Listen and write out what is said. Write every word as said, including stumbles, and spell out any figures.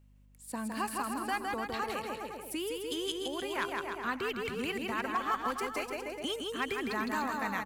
ᱥᱟᱸᱜᱷᱟ ᱥᱟᱢᱩᱫᱟᱱ ᱴᱚᱴᱷᱟᱨᱮ ᱥᱤ E O ᱨᱮᱭᱟᱜ ᱟᱹᱰᱤ ᱰᱷᱮᱨ ᱫᱟᱨᱢᱟᱦᱟ ᱚᱡᱮᱛᱮ ᱤᱧ ᱟᱹᱰᱤᱧ ᱨᱟᱸᱜᱟᱣ ᱟᱠᱟᱱᱟ ᱾